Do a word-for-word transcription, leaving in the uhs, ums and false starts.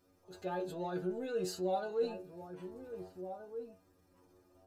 Those gates will open really slowly. Will open really slowly.